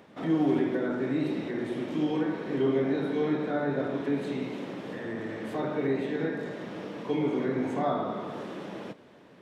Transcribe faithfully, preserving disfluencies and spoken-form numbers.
più le caratteristiche, le strutture e l'organizzazione tale da poterci eh, far crescere come vorremmo farlo.